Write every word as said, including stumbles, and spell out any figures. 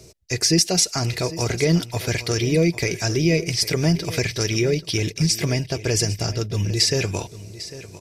Ekzistas ankaŭ orgen-ofertorioj kaj aliaj instrument-ofertorioj kiel instrumenta prezentado dum diservo.